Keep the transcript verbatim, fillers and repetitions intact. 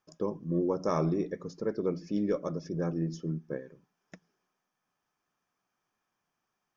Muwatalli è costretto dal figlio ad affidargli il suo impero.